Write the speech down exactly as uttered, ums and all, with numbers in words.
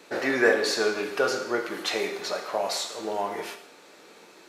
do that is so that it doesn't rip your tape as I cross along. If